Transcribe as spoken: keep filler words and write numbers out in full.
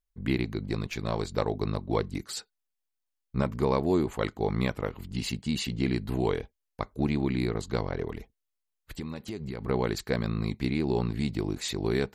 берега, где начиналась дорога на Гуадикс. Над головой у Фалько метрах в десяти сидели двое, покуривали и разговаривали. В темноте, где обрывались каменные перила, он видел их силуэт